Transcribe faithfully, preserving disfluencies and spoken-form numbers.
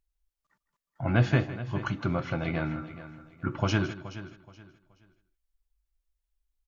En effet, reprit Thomas Flanagan, le projet de